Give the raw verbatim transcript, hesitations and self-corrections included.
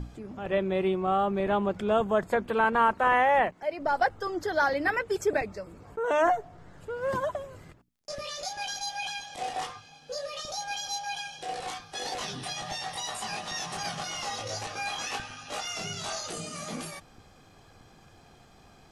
अरे मेरी माँ, मेरा मतलब व्हाट्सएप चलाना आता है। अरे बाबा तुम चला लेना, मैं पीछे बैठ जाऊंगी।